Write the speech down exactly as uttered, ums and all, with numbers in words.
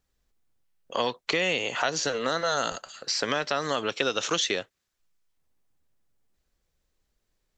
اوكي، حاسس ان انا سمعت عنه قبل كده، ده في روسيا.